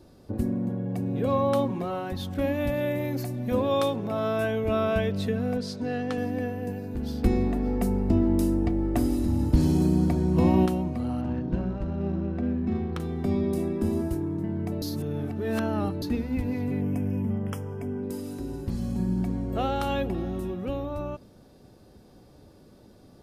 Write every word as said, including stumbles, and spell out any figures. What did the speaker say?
You're my strength, you're my righteousness. Oh, my life, so will sing. I will run.